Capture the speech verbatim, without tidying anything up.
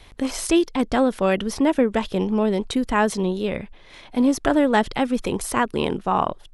The estate at Delaford was never reckoned more than two thousand a year, and his brother left everything sadly involved.